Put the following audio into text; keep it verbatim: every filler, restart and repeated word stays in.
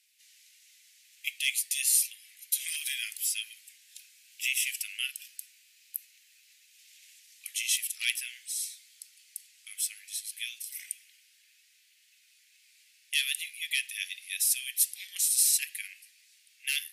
it takes this long to load it up, so G-shift and map, or G-shift items, oh sorry, this is guild. Yeah, but you, you get the idea, so it's almost a second. Now,